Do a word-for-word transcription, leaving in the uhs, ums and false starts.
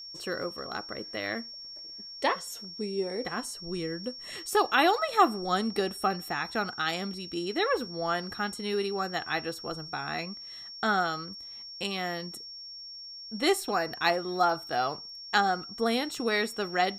culture overlap right there. That's weird. That's weird. So I only have one good fun fact on IMDb. There was one continuity one that I just wasn't buying. Um, and this one I love though. Um, Blanche wears the red